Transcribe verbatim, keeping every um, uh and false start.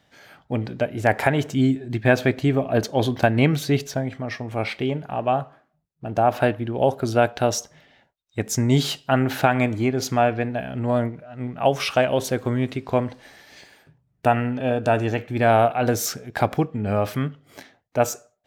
Und da, da kann ich die, die Perspektive als aus Unternehmenssicht, sage ich mal, schon verstehen, aber man darf halt, wie du auch gesagt hast, jetzt nicht anfangen, jedes Mal, wenn da nur ein, ein Aufschrei aus der Community kommt, dann äh, da direkt wieder alles kaputt nerven. Das